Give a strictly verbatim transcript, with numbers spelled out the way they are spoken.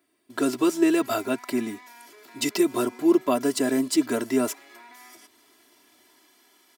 गजबजलेल्या भागात केली, जिथे भरपूर पादचाऱ्यांची गर्दी असते.